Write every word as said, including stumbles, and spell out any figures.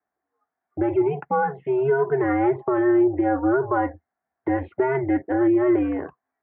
The unit was reorganized following their work but disbanded a year later.